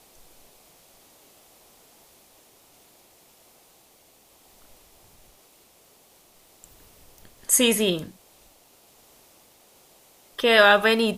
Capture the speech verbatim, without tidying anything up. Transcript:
Sí, sí, que va, Benito.